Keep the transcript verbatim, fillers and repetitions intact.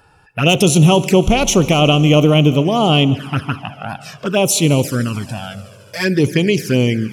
Now, that doesn't help Kilpatrick out on the other end of the line, but that's, you know, for another time. And if anything,